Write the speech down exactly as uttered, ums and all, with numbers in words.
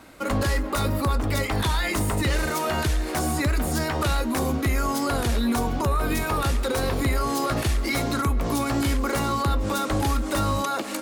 Походкой ай, стерва, сердце погубила, любовью отравила и трубку не брала, попутала.